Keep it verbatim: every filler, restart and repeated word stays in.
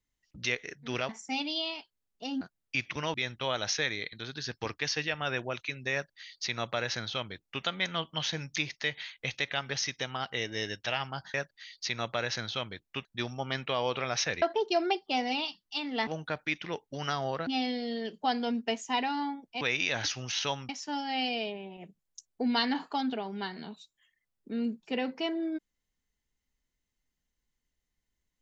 Lle- Dura La serie en... y tú no bien toda la serie. Entonces tú dices, ¿por qué se llama The Walking Dead si no aparecen zombies? ¿Tú también no, no sentiste este cambio así tema, eh, de, de trama si no aparecen zombies? Tú de un momento a otro en la serie. Creo que yo me quedé en la... Un capítulo, una hora. En el, cuando empezaron... El, veías un zombie. Eso de humanos contra humanos. Creo que...